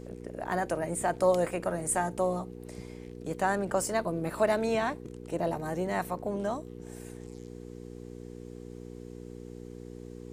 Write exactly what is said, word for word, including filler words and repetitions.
Ana te organiza todo, dejé que organizaba todo. Y estaba en mi cocina con mi mejor amiga, que era la madrina de Facundo.